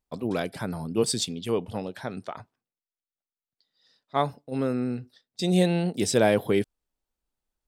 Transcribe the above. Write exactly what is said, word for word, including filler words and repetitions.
角度来看很多事情你就会有不同的看法。好，我们今天也是来回